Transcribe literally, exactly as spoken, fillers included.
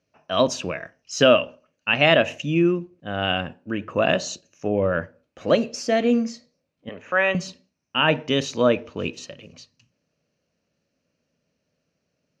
elsewhere. So I had a few uh, requests for plate settings, and friends, I dislike plate settings.